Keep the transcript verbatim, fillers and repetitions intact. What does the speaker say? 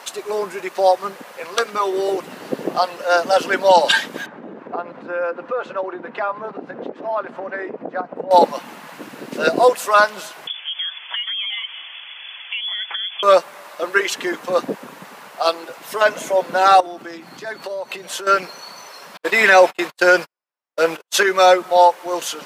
Domestic Laundry Department in Limbo Ward and uh, Leslie Moore. And uh, the person holding the camera that thinks it's highly funny, Jack Farmer. Uh, old friends, and Reese Cooper, and friends from now will be Joe Parkinson, Nadine Elkington and Sumo Mark Wilson.